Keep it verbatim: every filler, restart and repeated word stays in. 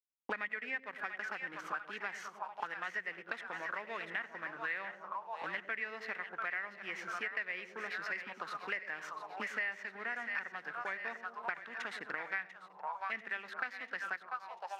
la mayoría por faltas administrativas, además de delitos como robo y narcomenudeo. En el periodo se recuperaron diecisiete vehículos y seis motocicletas y se aseguraron armas de fuego, cartuchos y droga. Entre los casos destacan